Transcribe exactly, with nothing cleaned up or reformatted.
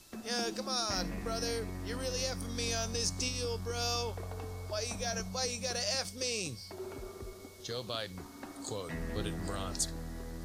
Yeah, come on, brother. You're really effing me on this deal, bro. Why you gotta, why you gotta F me? Joe Biden, quote, put it in bronze.